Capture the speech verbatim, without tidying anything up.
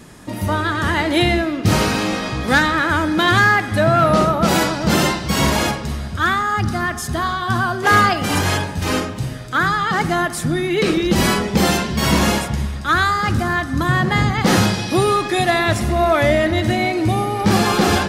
Find him round my door. I got starlight, I got sweet dreams, I got my man. Who could ask for anything more?